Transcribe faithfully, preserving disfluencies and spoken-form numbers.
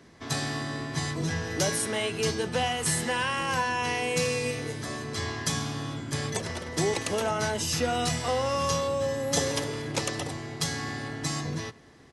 Let's make it the best night. We'll put on a show.